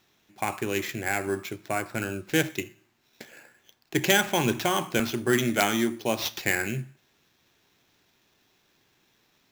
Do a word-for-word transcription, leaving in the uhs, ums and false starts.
population average of five hundred fifty. The calf on the top then has a breeding value of plus ten.